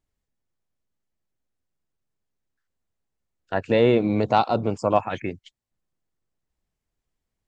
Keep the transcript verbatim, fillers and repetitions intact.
هتلاقيه متعقد من صلاح اكيد.